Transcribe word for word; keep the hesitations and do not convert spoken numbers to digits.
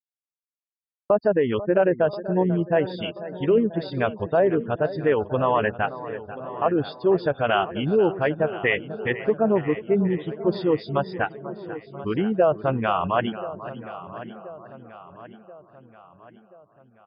馬車で寄せられた質問に対し、ひろゆき氏が答える形で行われた。ある視聴者から、犬を飼いたくて、ペット可の物件に引っ越しをしました。ブリーダーさんがあまり。